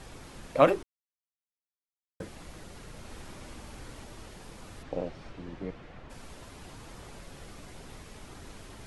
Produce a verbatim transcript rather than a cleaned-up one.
あれあ、すげえ。